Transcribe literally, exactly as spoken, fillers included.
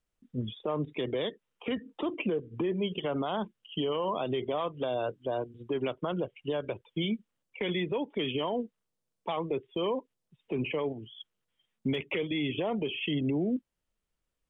du Centre du Québec, tu sais, tout le dénigrement qu'il y a à l'égard de la, de la, du développement de la filière batterie, que les autres régions parlent de ça, c'est une chose. Mais que les gens de chez nous